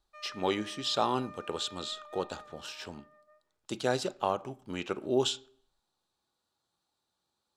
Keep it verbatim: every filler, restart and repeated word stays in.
چھِ مایوٗسی سان بٔٹوَس منٛز کوتاہ پونٛسہٕ چھُم تِکیٛازِ آٹوٗک میٖٹر اوس